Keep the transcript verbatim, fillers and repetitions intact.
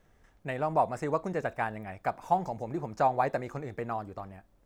ไหนลองบอกมาซิว่าคุณจะจัดการยังไงกับห้องของผมที่ผมจองไว้แต่มีคนอื่นไปนอนอยู่ตอนเนี้ย